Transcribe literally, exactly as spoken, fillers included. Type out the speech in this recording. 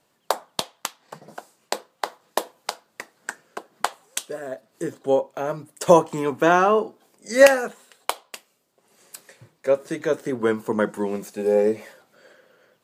That is what I'm talking about. Yes! Gutsy, gutsy win for my Bruins today.